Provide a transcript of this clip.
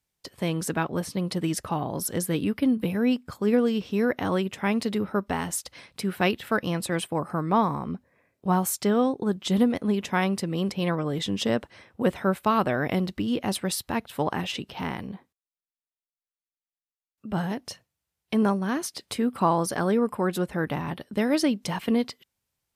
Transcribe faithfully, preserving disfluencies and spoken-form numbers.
things about listening to these calls is that you can very clearly hear Ellie trying to do her best to fight for answers for her mom, while still legitimately trying to maintain a relationship with her father and be as respectful as she can. But in the last two calls Ellie records with her dad, there is a definite